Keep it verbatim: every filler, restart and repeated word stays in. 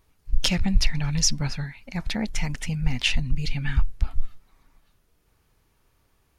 Kevin turned on his brother after a tag team match and beat him up.